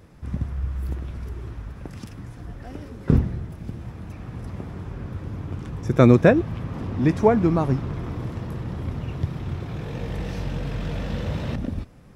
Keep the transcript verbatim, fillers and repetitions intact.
C'est un hôtel, l'Étoile de Marie.